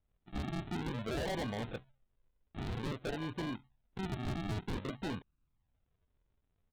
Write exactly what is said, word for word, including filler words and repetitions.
ബോധമോട്ട് സർവീസിൽ